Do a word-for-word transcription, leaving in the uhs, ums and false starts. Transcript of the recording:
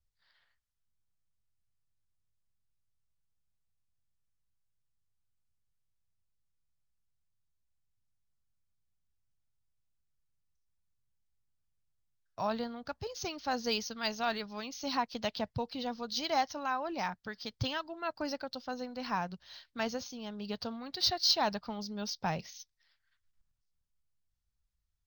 Olha, eu nunca pensei em fazer isso, mas olha, eu vou encerrar aqui daqui a pouco e já vou direto lá olhar, porque tem alguma coisa que eu tô fazendo errado. Mas assim, amiga, eu tô muito chateada com os meus pais.